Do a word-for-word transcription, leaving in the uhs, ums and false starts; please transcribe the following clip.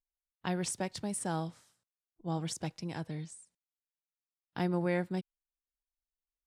I respect myself while respecting others. I am aware of my